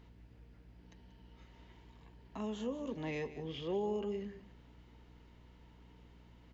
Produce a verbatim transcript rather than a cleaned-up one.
ажурные узоры